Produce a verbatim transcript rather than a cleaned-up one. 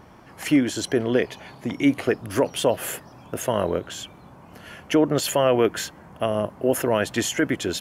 fuse has been lit, the E-clip drops off the fireworks. Jordan's Fireworks are authorised distributors